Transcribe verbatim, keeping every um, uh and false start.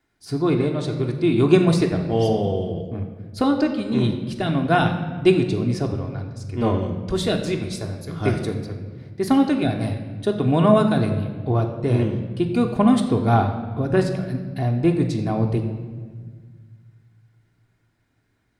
すごい霊能者来るっていう予言もしてたんですよ、うん、その時に来たのが出口鬼三郎なんですけど、うん、年は随分下なんですよ、はい、出口鬼三郎で、その時はねちょっと物別れに終わって、うん、結局この人が私出口直